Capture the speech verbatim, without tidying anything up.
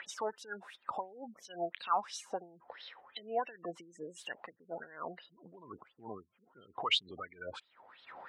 happy sorts of colds and coughs and any other diseases that could be going around. One of the, one of the uh, questions that I get asked